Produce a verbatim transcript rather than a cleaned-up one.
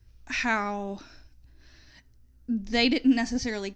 how they didn't necessarily